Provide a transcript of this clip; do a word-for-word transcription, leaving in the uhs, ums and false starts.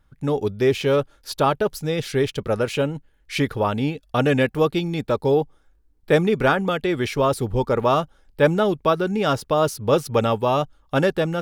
નો ઉદ્દેશ્ય સ્ટાર્ટઅપ્સને શ્રેષ્ઠ પ્રદર્શન, શીખવાની અને નેટવર્કિંગની તકો, તેમની બ્રાન્ડ માટે વિશ્વાસ ઊભો કરવા, તેમના ઉત્પાદનની આસપાસ બઝ બનાવવા અને તેમના